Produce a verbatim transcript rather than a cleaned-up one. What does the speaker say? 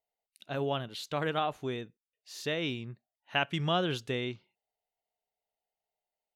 I wanted to start it off with saying Happy Mother's Day